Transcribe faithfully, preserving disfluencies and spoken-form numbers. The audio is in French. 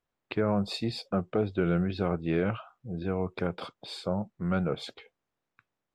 quarante-six impasse de la Musardière, zéro quatre, cent Manosque